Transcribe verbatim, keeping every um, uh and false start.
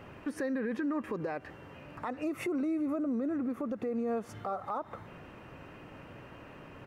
to send a written note for that. And if you leave even a minute before the ten years are up,